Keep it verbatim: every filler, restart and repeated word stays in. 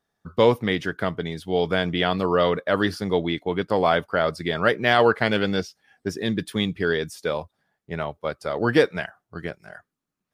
both major companies will then be on the road every single week. We'll get the live crowds again. Right now, we're kind of in this this in-between period still, you know, but uh, we're getting there. We're getting there.